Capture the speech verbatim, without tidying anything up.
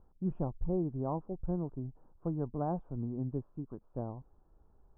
You shall pay the awful penalty for your blasphemy in this secret cell."